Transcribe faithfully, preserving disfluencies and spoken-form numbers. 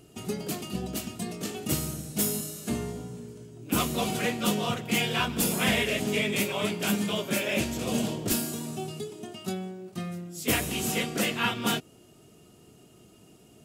No comprendo por qué las mujeres tienen hoy tantos derechos. Si aquí siempre aman